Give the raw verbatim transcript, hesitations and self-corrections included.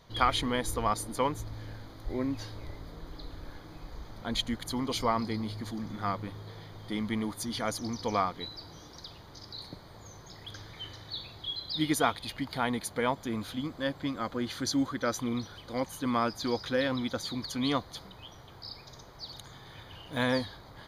Taschenmesser, was denn sonst, und ein Stück Zunderschwamm, den ich gefunden habe. Den benutze ich als Unterlage. Wie gesagt, ich bin kein Experte in Flintnapping, aber ich versuche das nun trotzdem mal zu erklären, wie das funktioniert. Äh,